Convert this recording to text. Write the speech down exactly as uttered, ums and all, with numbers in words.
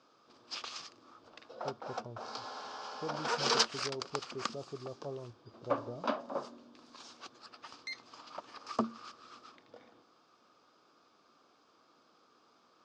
Od początku. Podliczmy do przedziału pierwszej klasy dla palących, prawda?